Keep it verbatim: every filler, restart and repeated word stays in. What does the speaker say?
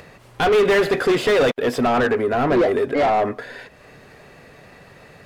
I mean, there's the cliche, like, it's an honor to be nominated. Yeah, yeah. Um,